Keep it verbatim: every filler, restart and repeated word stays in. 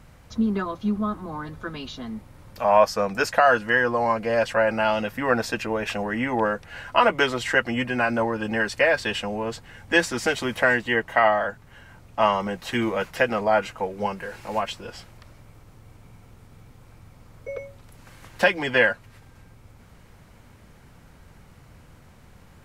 Let me know if you want more information. Awesome. This car is very low on gas right now, and if you were in a situation where you were on a business trip and you did not know where the nearest gas station was, this essentially turns your car um, into a technological wonder. Now watch this. Take me there.